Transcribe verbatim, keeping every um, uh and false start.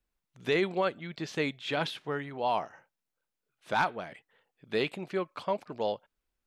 They want you to stay just where you are. That way, they can feel comfortable